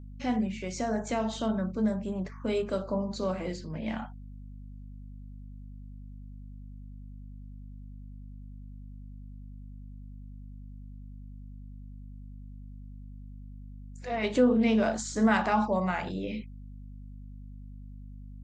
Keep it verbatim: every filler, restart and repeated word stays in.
看你学校的教授能不能给你推一个工作，还是怎么样。对，就那个死马当活马医。